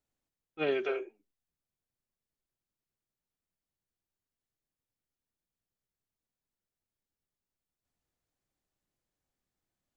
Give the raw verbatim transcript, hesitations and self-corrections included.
对对，